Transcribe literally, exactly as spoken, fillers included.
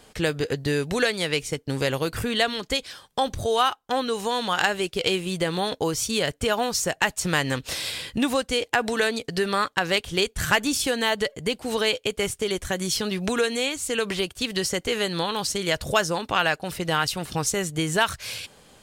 club de Boulogne avec cette nouvelle recrue, la montée en Pro A en novembre avec évidemment aussi Terence Atman. Nouveauté à Boulogne demain avec les Traditionnades. Découvrez et testez les traditions du Boulonnais, c'est l'objectif de cet événement lancé il y a trois ans par la Confédération française des arts